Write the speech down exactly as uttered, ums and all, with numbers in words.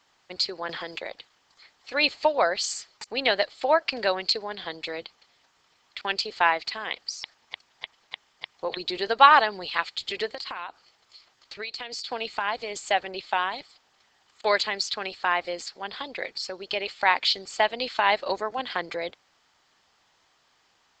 into one hundred. three fourths, we know that four can go into one hundred twenty-five times. What we do to the bottom, we have to do to the top. three times twenty-five is seventy-five. four times twenty-five is one hundred. So we get a fraction seventy-five over one hundred.